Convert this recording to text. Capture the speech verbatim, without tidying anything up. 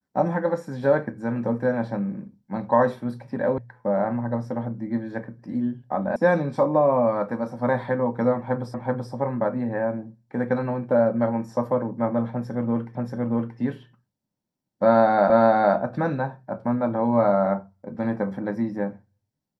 أهم حاجة بس الجواكت زي ما أنت قُلت يعني عشان ما نكُعّيش فلوس كتير أوي، فأهم حاجة بس الواحد يجيب جاكيت تقيل على الأقل، بس يعني إن شاء الله هتبقى سفرية حلوة وكده ونحب الس نحب السفر من بعديها يعني، كده، كده أنا وأنت دماغنا السفر ودماغنا إن إحنا نسافر دول هنسافر دول كتير، ف فأتمنى، أتمنى اللي هو الدنيا تبقى في اللذيذ يعني.